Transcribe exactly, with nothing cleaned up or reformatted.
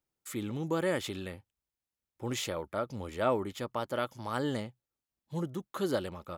Film बरें आशिल्लें, पूण शेवटाक म्हज्या आवडीच्या पात्राक मारलें म्हूण दुख्ख जालें म्हाका.